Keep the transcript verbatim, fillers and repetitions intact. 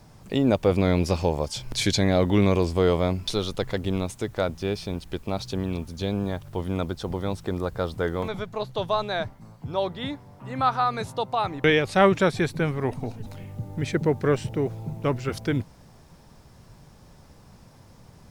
i na pewno ją zachować. Ćwiczenia ogólnorozwojowe. Myślę, że taka gimnastyka dziesięć do piętnastu minut dziennie powinna być obowiązkiem dla każdego. Mamy wyprostowane nogi i machamy stopami. Ja cały czas jestem w ruchu. Mi się po prostu dobrze w tym